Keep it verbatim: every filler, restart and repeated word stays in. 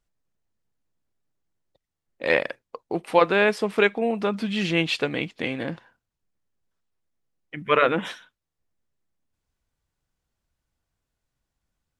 É, o foda é sofrer com o tanto de gente também que tem, né? Temporada.